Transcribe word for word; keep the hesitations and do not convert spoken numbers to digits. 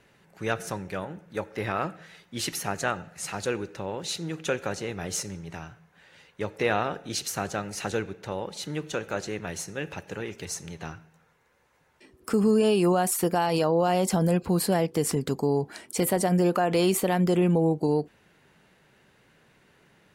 구약성경 역대하 이십사 장 사 절부터 십육 절까지의 말씀입니다. 역대하 이십사 장 사 절부터 십육 절까지의 말씀을 받들어 읽겠습니다. 그 후에 요아스가 여호와의 전을 보수할 뜻을 두고 제사장들과 레위 사람들을 모으고